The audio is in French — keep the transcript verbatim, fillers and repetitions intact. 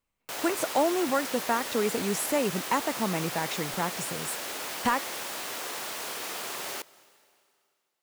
Quince only works with factories that use safe and ethical manufacturing practices. Pack